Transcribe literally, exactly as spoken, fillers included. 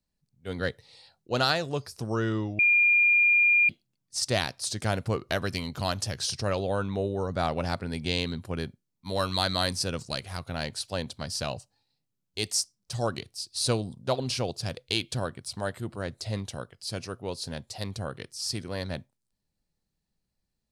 Doing great. When I look through stats to kind of put everything in context, to try to learn more about what happened in the game and put it more in my mindset of like, how can I explain it to myself? It's targets. So Dalton Schultz had eight targets. Amari Cooper had ten targets. Cedric Wilson had ten targets. CeeDee Lamb had